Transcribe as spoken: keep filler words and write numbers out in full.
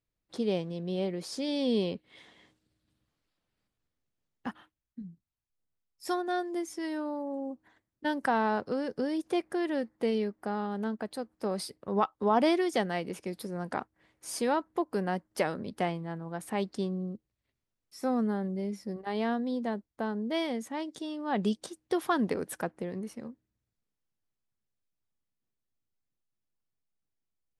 綺麗に見えるし、あ、うん、そうなんですよ。なんか、う、浮いてくるっていうか、なんかちょっとし、わ、割れるじゃないですけど、ちょっとなんか、シワっぽくなっちゃうみたいなのが最近、そうなんです。悩みだったんで、最近はリキッドファンデを使ってるんですよ。